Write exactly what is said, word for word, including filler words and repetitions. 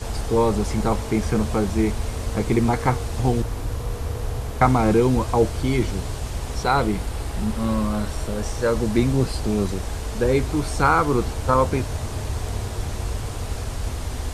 gostosa, assim, tava pensando fazer aquele macarrão camarão ao queijo, sabe? Nossa, vai ser algo bem gostoso. Daí pro sábado, tava pensando